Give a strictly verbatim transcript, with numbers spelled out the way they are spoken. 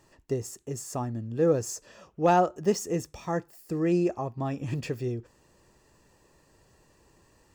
This is Simon Lewis. Well, this is part three of my interview.